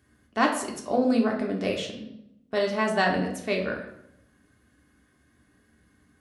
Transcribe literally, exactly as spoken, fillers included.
That's its only recommendation, but it has that in its favor.